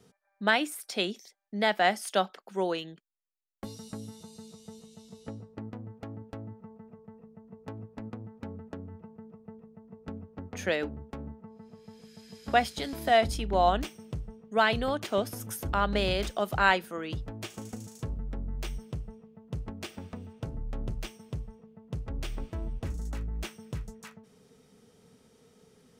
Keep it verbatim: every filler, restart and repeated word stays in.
Mice teeth never stop growing. True. Question thirty-one. Rhino tusks are made of ivory.